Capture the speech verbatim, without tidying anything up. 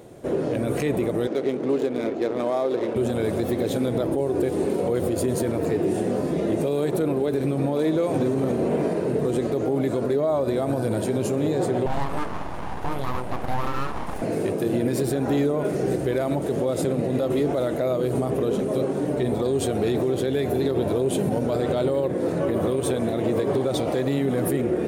Energética, proyectos que incluyen energías renovables, que incluyen electrificación del transporte o eficiencia energética. Y todo esto en Uruguay teniendo un modelo de un, un proyecto público-privado, digamos, de Naciones Unidas. Este, y en ese sentido esperamos que pueda ser un puntapié para cada vez más proyectos que introducen vehículos eléctricos, que introducen bombas de calor, que introducen arquitectura sostenible, en fin.